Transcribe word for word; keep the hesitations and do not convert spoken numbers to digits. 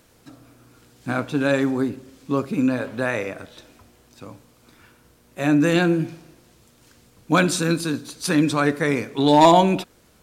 Now today we're looking at Dad. So, and then, one sense it seems like a long